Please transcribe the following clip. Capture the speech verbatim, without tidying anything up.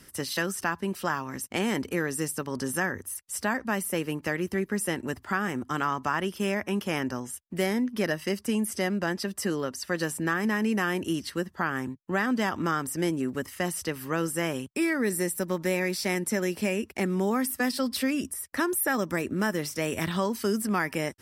to show-stopping flowers and irresistible desserts. Start by saving thirty-three percent with Prime on all body care and candles. Then get a fifteen-stem bunch of tulips for just nine ninety-nine each with Prime. Round out Mom's menu with festive rosé, irresistible berry chantilly cake, and more special treats. Come celebrate Mother's Day at Whole Foods Market.